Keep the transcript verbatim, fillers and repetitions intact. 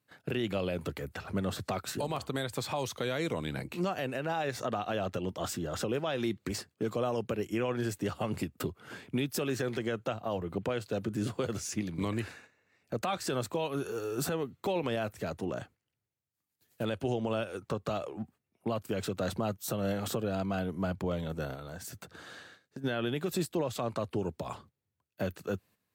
Riigan lentokentällä menossa taksiin. Omasta mielestäsi hauska ja ironinenkin. No en enää edes ajatellut asiaa. Se oli vain lippis, joka oli alun perin ironisesti hankittu. Nyt se oli sen takia, että aurinkopaista ja piti suojata silmiä. Noniin. Ja taksi on se kolme jätkää tulee. Ja ne puhuu mulle tota, latviaksi jotain. Mä sanoin, sori, mä en, mä en puhu englantia näistä. Sitten ne oli niin kuin siis tulossa antaa turpaa. Että et,